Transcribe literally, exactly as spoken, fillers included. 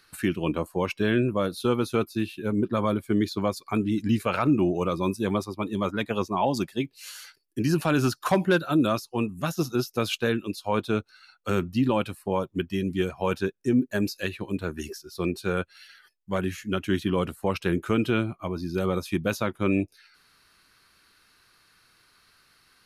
viel drunter vorstellen, weil Service hört sich äh, mittlerweile für mich sowas an wie Lieferando oder sonst irgendwas, dass man irgendwas Leckeres nach Hause kriegt. In diesem Fall ist es komplett anders und was es ist, das stellen uns heute äh, die Leute vor, mit denen wir heute im Ems-Echo unterwegs sind. Und äh, weil ich natürlich die Leute vorstellen könnte, aber sie selber das viel besser können,